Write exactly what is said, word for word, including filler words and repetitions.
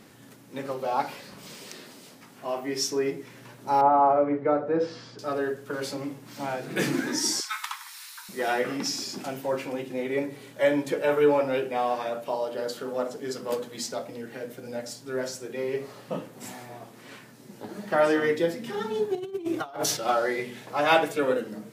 Nickelback, obviously. Uh, we've got this other person, uh, this guy, he's unfortunately Canadian. And to everyone right now, I apologize for what is about to be stuck in your head for the next, the rest of the day. Uh, Carly Rae Jepsen, call me baby. I'm sorry, I had to throw it in there.